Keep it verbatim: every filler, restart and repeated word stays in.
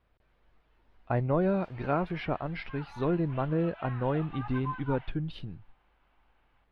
Ein neuer grafischer Anstrich soll den Mangel an neuen Ideen übertünchen.